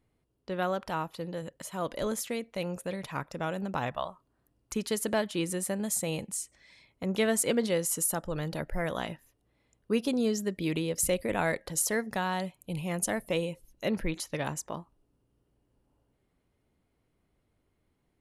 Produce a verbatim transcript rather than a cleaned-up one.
developed often to help illustrate things that are talked about in the Bible, teach us about Jesus and the saints, and give us images to supplement our prayer life. We can use the beauty of sacred art to serve God, enhance our faith, and preach the gospel.